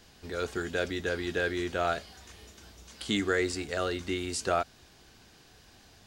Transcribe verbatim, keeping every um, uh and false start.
Go through w w w dot key razy L E Ds dot com.